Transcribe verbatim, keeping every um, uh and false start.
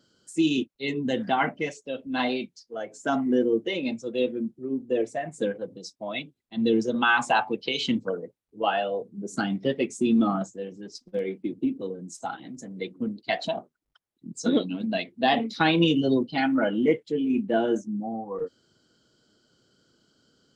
see in the darkest of night, like some little thing. And so they've improved their sensors at this point, and there is a mass application for it. While the scientific C MOS, there's just very few people in science, and they couldn't catch up. And so, you know, like that tiny little camera literally does more